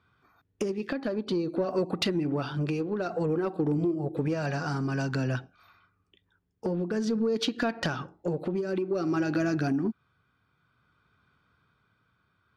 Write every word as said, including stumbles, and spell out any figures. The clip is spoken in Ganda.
Ebikata biteekwa okutemebwa ng'ebula olunaku lumu okubyala amalagala. Obugazi bw'ekikata okubyalibwa amalagala gano